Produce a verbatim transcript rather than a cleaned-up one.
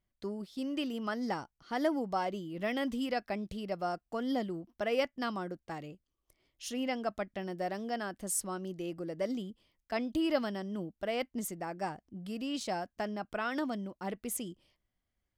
ತು ಹಿಂದಿಲಿ ಮಲ್ಲ ಹಲವು ಬಾರಿ ರಣಧೀರ ಕಂಠೀರವ ಕೊಲ್ಲಲು ಪ್ರಯತ್ನ ಮಾಡುತ್ತಾರೆ. ಶ್ರೀರಂಗಪಟ್ಟಣದ ರಂಗನಾಥಸ್ವಾಮಿ ದೇಗುಲದಲ್ಲಿ ಕಂಠೀರವನನ್ನು ಪ್ರಯತ್ನಿಸಿದಾಗ ಗಿರೀಶ ತನ್ನ ಪ್ರಾಣವನ್ನು ಅರ್ಪಿಸಿ